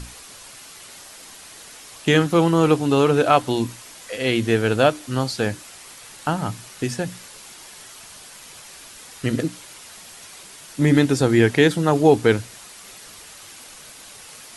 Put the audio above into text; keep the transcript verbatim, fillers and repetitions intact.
¿Quién fue uno de los fundadores de Apple? Ey, de verdad, no sé. Ah, dice. Mi, men- Mi mente sabía. ¿Qué es una Whopper?